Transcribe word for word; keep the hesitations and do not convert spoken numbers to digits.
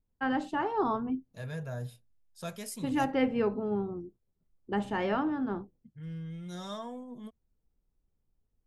A da Xiaomi. É verdade. Só que Você assim, já é- teve algum da Xiaomi ou não? não,